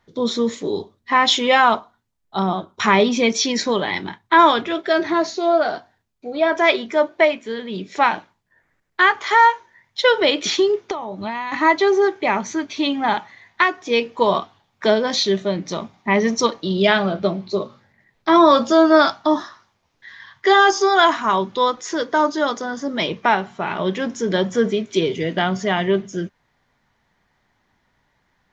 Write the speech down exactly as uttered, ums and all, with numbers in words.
不舒服，他需要呃排一些气出来嘛。啊，我就跟他说了，不要在一个被子里放。啊，他就没听懂啊，他就是表示听了啊，结果隔个十分钟还是做一样的动作。啊，我真的哦，跟他说了好多次，到最后真的是没办法，我就只能自己解决当下，就只